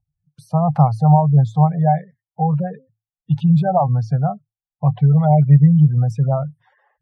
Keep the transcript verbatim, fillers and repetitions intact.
sana tavsiyem al bir enstrüman. Yani orada ikinci el al mesela. Atıyorum eğer dediğin gibi mesela